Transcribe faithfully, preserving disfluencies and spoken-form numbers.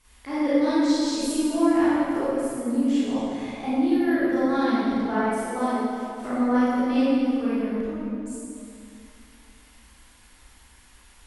And at lunch she seemed more out of focus than usual, and nearer the line that divides life from a life that may be of greater importance.